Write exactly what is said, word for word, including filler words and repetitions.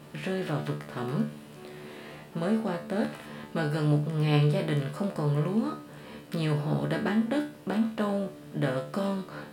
rơi vào vực thẳm. Mới qua Tết mà gần một ngàn gia đình không còn lúa. Nhiều hộ đã bán đất, bán trâu, đỡ con